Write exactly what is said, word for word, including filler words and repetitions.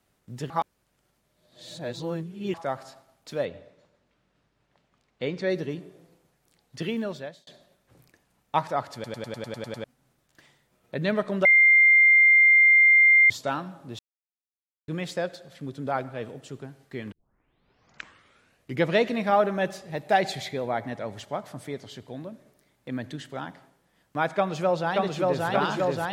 driehonderdachttien twee. een twee drie driehonderdzes acht acht twee. Het nummer komt daar te staan, dus als je het gemist hebt, of je moet hem daar nog even opzoeken, kun je hem doen. Ik heb rekening gehouden met het tijdsverschil waar ik net over sprak, van veertig seconden, in mijn toespraak. Maar het kan dus wel zijn, kan dus wel zijn, dus wel zijn.